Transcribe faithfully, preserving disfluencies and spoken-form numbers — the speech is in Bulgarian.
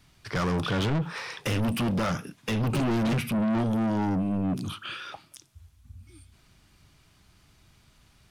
така да го кажем. Егото, да. Егото е нещо много...